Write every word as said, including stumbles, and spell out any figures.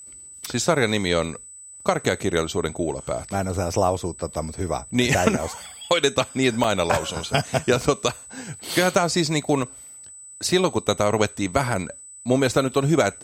Siis sarjan nimi on Karkeakirjallisuuden kuulapäät. Mä en osaa lausua tota, mutta hyvä. Niin, hoidetaan niin, että mä aina lausun sen. Ja tota, kyllä tämä siis niin kuin, silloin kun tätä ruvettiin vähän, mun mielestä nyt on hyvä, että